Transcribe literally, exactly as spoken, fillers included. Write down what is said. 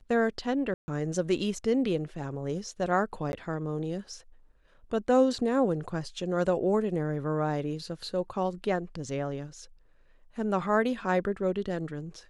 There are tender kinds of the East Indian families that are quite harmonious, but those now in question are the ordinary varieties of so-called Ghent azaleas, and the hardy hybrid rhododendrons,